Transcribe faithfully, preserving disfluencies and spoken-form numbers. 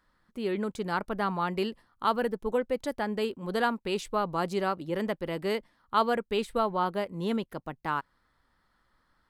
ஆயிரத்தி எழுநூற்றி நாற்பதாம் ஆண்டில் அவரது புகழ்பெற்ற தந்தை முதலாம் பேஷ்வா பாஜிராவ் இறந்த பிறகு அவர் பேஷ்வாவாக நியமிக்கப்பட்டார்.